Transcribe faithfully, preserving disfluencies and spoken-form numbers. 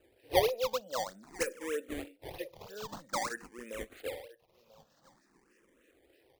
They were the ones that were the security guards in my charge.